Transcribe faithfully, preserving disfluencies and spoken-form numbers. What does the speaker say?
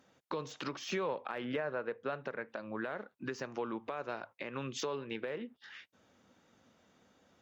Construcció aïllada de planta rectangular desenvolupada en un sol nivell